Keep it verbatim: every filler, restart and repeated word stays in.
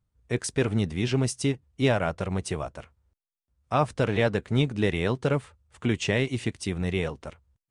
эксперт в недвижимости и оратор-мотиватор. Автор ряда книг для риэлторов, включая «Эффективный риэлтор».